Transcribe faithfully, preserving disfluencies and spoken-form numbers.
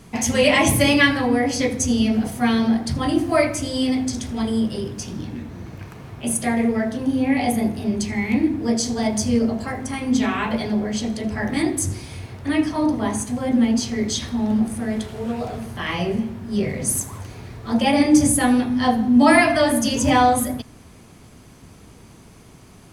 Actually, I sang on the worship team from twenty fourteen to twenty eighteen. I started working here as an intern, which led to a part-time job in the worship department, and I called Westwood my church home for a total of five years. I'll get into some of more of those details